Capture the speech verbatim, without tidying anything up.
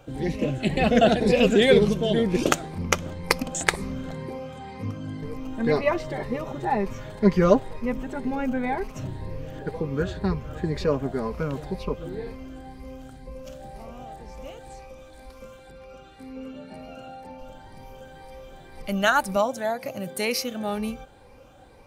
Ja, het is echt heerlijk spannend. En bij jou ziet er echt heel goed uit. Dankjewel. Je hebt dit ook mooi bewerkt. Ik heb goed mijn best gedaan, vind ik zelf ook wel. Ik ben er wel trots op. En na het baldwerken en de theeceremonie